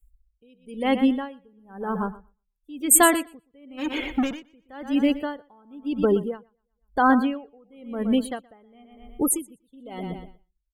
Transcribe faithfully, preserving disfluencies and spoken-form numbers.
दिलै गी ल्हाई देने आह्ला हा कि जे साढ़े कुत्ते ने मेरे पिता जी दे घर औने गी बलगेआ तां जे ओह् ओह्दे मरने शा पैह्लें उसी दिक्खी लैन।